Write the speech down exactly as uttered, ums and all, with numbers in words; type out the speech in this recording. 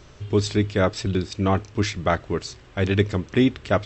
Posterior capsule is not pushed backwards. I did a complete capsule